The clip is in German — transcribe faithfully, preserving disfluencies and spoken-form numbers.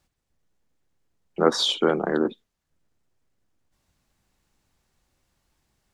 Das ist schön eigentlich.